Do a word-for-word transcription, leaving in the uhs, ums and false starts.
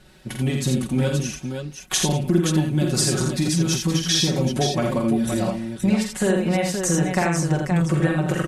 bonitos em documentos que estão permanentemente a ser repetidos, mas depois que chegam um pouco à economia real. Neste, neste caso do programa de